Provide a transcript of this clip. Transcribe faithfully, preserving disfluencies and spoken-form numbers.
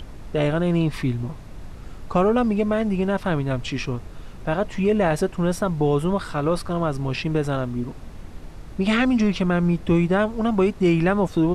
دقیقاً این این فیلمو. کارول هم میگه من دیگه نفهمیدم چی شد، فقط توی یه لحظه تونستم بازومو خلاص کنم از ماشین بزنم بیرون. میگه همینجوری که من میدویدم اونم با یه دیلم افتاده